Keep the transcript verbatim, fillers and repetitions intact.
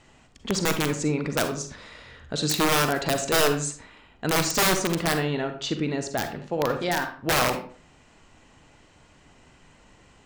just making a scene, because that was that's just who on our test is. And there's still some kind of, you know, chippiness back and forth. Yeah. Well,